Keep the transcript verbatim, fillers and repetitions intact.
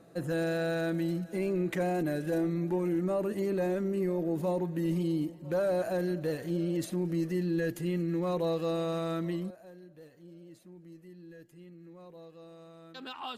الآثام إن كان ذنب المرء لم يغفر به باء البئيس بذلة ورغام.